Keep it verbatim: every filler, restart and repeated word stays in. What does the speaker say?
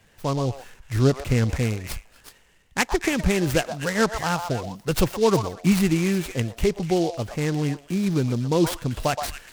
funnel drip campaigns. ActiveCampaign is that rare platform that's affordable, easy to use, and capable of handling even the most complex